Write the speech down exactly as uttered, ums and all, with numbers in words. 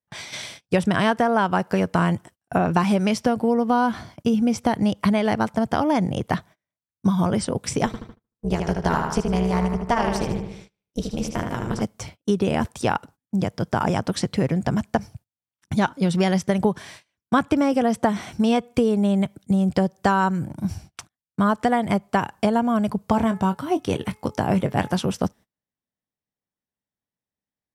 Jos me ajatellaan vaikka jotain vähemmistöön kuuluvaa ihmistä, niin hänellä ei välttämättä ole niitä mahdollisuuksia. Ja tota, sitten meillä jää niin täysin ihmisten tämmöiset ideat ja, ja tota, ajatukset hyödyntämättä. Ja jos vielä sitä niin kuin Matti Meikäläistä miettii, niin, niin tota, mä ajattelen, että elämä on niin kuin parempaa kaikille, kun tämä yhdenvertaisuus